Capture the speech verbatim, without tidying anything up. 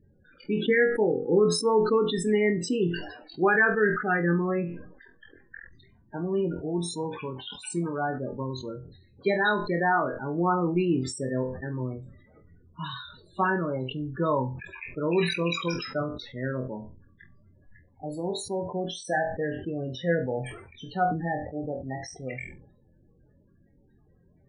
Be careful. Old Slow Coach is an antique. Whatever, cried Emily. Emily and Old Slow Coach soon arrived at Wellsworth. Get out, get out. I want to leave, said Emily. Finally, I can go. But Old Slow Coach felt terrible. As Old Slow Coach sat there feeling terrible, she felt her head pulled up next to her.